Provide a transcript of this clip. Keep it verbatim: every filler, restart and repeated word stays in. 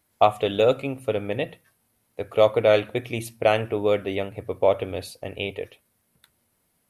After lurking for a minute, the crocodile quickly sprang toward the young hippopotamus and ate it.